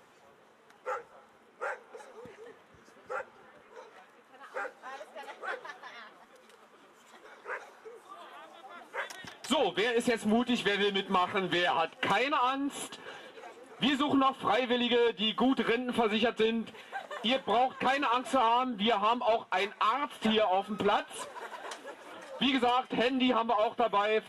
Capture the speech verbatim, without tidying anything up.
So, wer ist jetzt mutig, wer will mitmachen, wer hat keine Angst? Wir suchen noch Freiwillige, die gut rentenversichert sind. Ihr braucht keine Angst zu haben, wir haben auch einen Arzt hier auf dem Platz. Wie gesagt, Handy haben wir auch dabei.